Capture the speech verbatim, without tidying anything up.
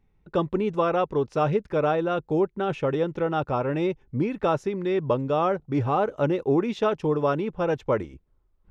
Company દ્વારા પ્રોત્સાહિત કરાયેલા કોર્ટના ષડયંત્રના કારણે મીર કાસિમને બંગાળ, બિહાર અને ઓડિશા છોડવાની ફરજ પડી.